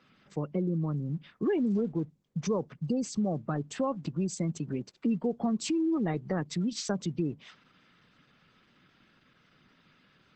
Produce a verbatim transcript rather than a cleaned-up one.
for early morning, rain wey go drop dey small by twelve degrees centigrade. E go continue like that to reach Saturday.